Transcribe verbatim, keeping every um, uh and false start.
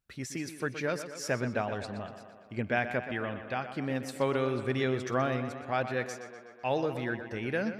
P Cs for just seven dollars a month. You can back up your own documents, photos, videos, drawings, projects, all of your data